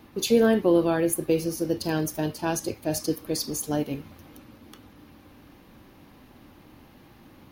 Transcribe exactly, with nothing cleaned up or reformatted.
The tree-lined boulevard is the basis of the town's fantastic festive Christmas lighting.